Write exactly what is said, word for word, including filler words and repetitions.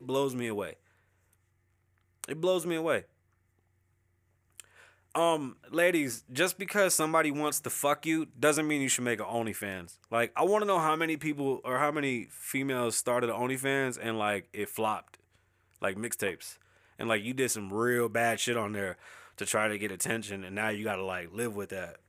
blows me away. It blows me away. Um, ladies, just because somebody wants to fuck you doesn't mean you should make an OnlyFans. Like, I want to know how many people or how many females started OnlyFans and, like, it flopped. Like, mixtapes. And, like, you did some real bad shit on there to try to get attention, and now you got to, like, live with that.